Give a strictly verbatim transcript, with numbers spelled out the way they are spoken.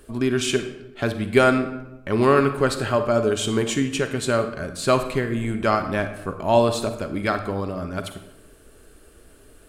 leadership has begun, and we're on a quest to help others. So make sure you check us out at self care u dot net for all the stuff that we got going on. That's